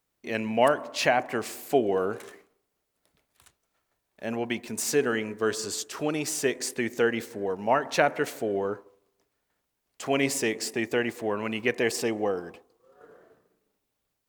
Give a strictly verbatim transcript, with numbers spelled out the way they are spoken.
in Mark chapter four, and we'll be considering verses twenty-six through thirty-four. Mark chapter four, twenty-six through thirty-four. And when you get there, say word.